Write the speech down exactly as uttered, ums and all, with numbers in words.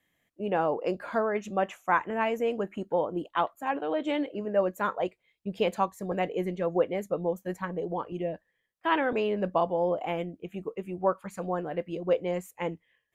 you know, encourage much fraternizing with people on the outside of the religion, even though it's not like you can't talk to someone that isn't Jehovah's Witness, but most of the time they want you to kind of remain in the bubble. And if you if you work for someone, let it be a witness. And